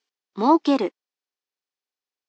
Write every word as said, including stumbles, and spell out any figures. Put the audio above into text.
儲ける。